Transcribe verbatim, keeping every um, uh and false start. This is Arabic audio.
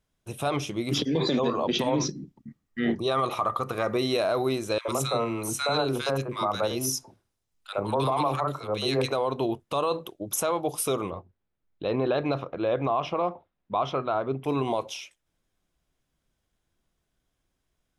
تفهمش بيجي في مش بطولة الموسم دوري ده، مش الأبطال الموسم. مم. وبيعمل حركات غبية قوي، زي مثلا السنة اللي فاتت مع باريس. كان برضه عمل حركة غبية كده برضه واتطرد وبسببه خسرنا، لأن لعبنا لعبنا عشرة ب عشرة لاعبين طول الماتش.